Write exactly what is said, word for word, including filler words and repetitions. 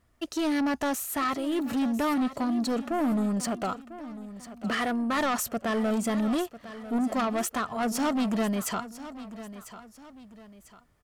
कि आमा त साह्रै वृद्ध अनि कमजोर पो हुनुहुन्छ त। बारम्बार अस्पताल लैजानुले उनको अवस्था अझ बिग्रनेछ।